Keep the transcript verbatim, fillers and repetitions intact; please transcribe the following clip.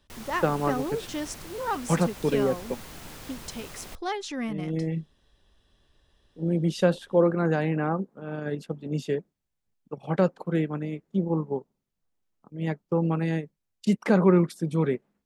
That fellow just loves to kill. He takes pleasure in it. তুমি বিশ্বাস করো কিনা জানি না এইসব জিনিসে, তো হঠাৎ করে মানে কি বলবো, আমি একদম মানে চিৎকার করে উঠছি জোরে।